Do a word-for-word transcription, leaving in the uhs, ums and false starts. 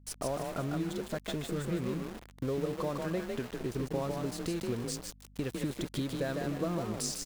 Our amused affection for him no one contradicted his impossible statements. He refused to keep them in bounds.